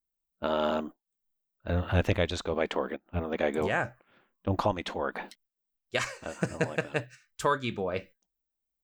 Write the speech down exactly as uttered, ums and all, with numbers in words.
Um, I, don't, I think I just go by Torgan. I don't think I go. Yeah. Don't call me Torg. Yeah. I, I don't like that. Torgy boy.